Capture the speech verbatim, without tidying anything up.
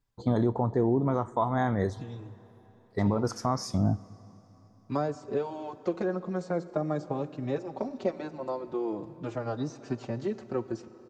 pouquinho ali o conteúdo, mas a forma é a mesma. Sim, Tem sim. bandas que são assim, né? Mas eu tô querendo começar a escutar mais rock mesmo. Como que é mesmo o nome do, do jornalista que você tinha dito pra eu pesquisar?